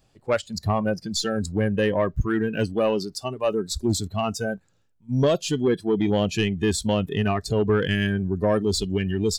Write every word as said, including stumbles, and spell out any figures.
questions, comments, concerns when they are prudent, as well as a ton of other exclusive content, much of which we'll be launching this month in October. And regardless of when you're listening,